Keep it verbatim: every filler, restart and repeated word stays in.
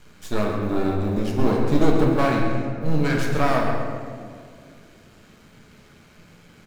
Universidade de, de Lisboa. Tirou também um mestrado